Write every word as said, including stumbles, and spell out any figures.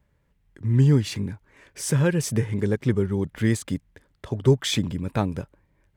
ꯃꯤꯑꯣꯏꯁꯤꯡꯅ ꯁꯍꯔ ꯑꯁꯤꯗ ꯍꯦꯟꯒꯠꯂꯛꯂꯤꯕ ꯔꯣꯗ ꯔꯦꯖꯀꯤ ꯊꯧꯗꯣꯛꯁꯤꯡꯒꯤ ꯃꯇꯥꯡꯗ